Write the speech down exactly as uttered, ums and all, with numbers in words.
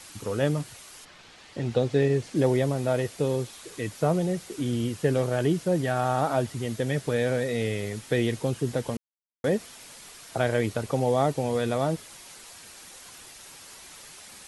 un problema. Entonces le voy a mandar estos exámenes y se los realiza. Ya al siguiente mes puede eh, pedir consulta con vez para revisar cómo va, cómo va el avance.